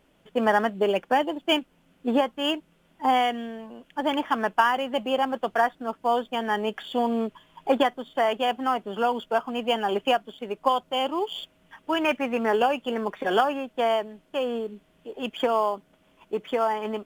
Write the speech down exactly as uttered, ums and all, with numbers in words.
σήμερα με την τηλεκπαίδευση, γιατί ε, δεν είχαμε πάρει, δεν πήραμε το πράσινο φως για να ανοίξουν για, τους, για ευνόητους λόγους που έχουν ήδη αναλυθεί από τους ειδικότερους, που είναι επιδημιολόγοι και λοιμοξιολόγοι και, και οι, οι πιο, οι πιο